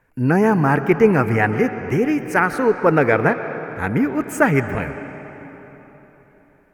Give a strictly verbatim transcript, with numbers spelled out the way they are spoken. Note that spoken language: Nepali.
नयाँ मार्केटिङ अभियानले धेरै चासो उत्पन्न गर्दा हामी उत्साहित भयौँ।